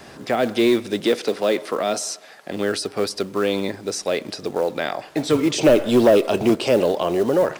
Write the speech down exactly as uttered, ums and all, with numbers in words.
God gave the gift of light for us, and we're supposed to bring this light into the world now. And so each night you light a new candle on your menorah.